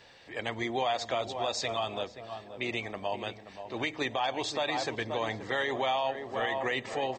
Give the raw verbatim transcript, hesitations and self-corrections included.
And we will ask God's blessing on the meeting in a moment. The weekly Bible studies have been going very well, very grateful